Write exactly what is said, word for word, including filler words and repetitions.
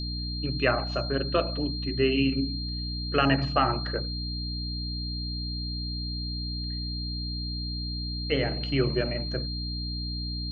in piazza, aperto a tutti, dei Planet Funk. E anch'io ovviamente